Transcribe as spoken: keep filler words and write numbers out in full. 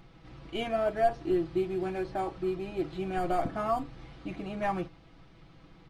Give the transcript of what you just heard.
Email address is b b windows help b b at gmail dot com. You can email me